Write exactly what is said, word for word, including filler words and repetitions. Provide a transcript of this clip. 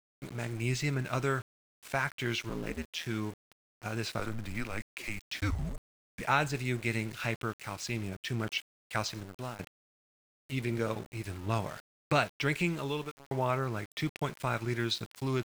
magnesium and other factors related to uh, this vitamin D, like K two, the odds of you getting hypercalcemia, too much calcium in the blood, even go even lower. But drinking a little bit more water, like two point five liters of fluid